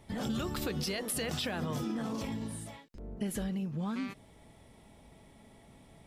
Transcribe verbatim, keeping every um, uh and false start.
Look for Jet Set Travel. There's only one